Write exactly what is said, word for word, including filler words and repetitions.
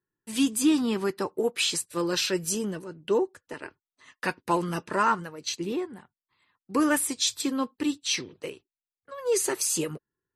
Введение в это общество лошадиного доктора, как полноправного члена, было сочтено причудой, ну, не совсем